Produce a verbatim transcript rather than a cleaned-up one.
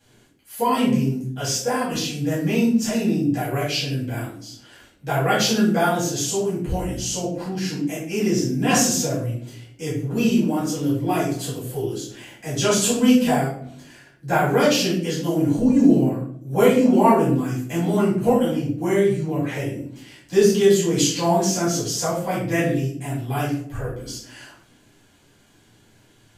Finding, establishing, then maintaining direction and balance. Direction and balance is so important, so crucial, and it is necessary if we want to live life to the fullest. And just to recap, direction is knowing who you are, where you are in life, and more importantly, where you are heading. This gives you a strong sense of self-identity and life purpose.